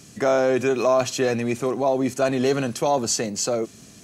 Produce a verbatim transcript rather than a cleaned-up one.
Go, did it last year, and then we thought, well, we've done eleven and twelve ascents, so